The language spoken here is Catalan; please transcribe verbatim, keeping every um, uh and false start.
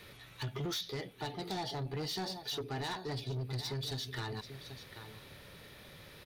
El clúster permet a les empreses superar les limitacions d'escala.